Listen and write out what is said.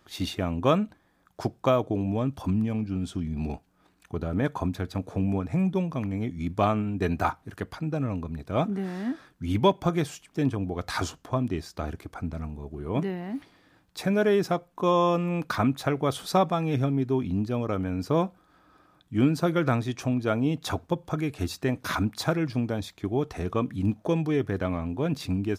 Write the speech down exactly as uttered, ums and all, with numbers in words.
지시한 건 국가공무원 법령준수 의무, 그다음에 검찰청 공무원 행동강령에 위반된다 이렇게 판단을 한 겁니다. 네. 위법하게 수집된 정보가 다수 포함되어 있었다 이렇게 판단한 거고요. 네. 채널A 사건 감찰과 수사방해 혐의도 인정을 하면서 윤석열 당시 총장이 적법하게 개시된 감찰을 중단시키고 대검 인권부에 배당한 건 징계